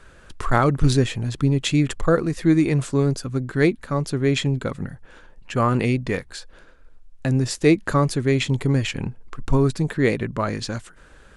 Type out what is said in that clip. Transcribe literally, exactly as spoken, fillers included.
Proud position has been achieved partly through the influence of a great conservation governor, John A. Dix, and the State Conservation Commission, proposed and created by his effort.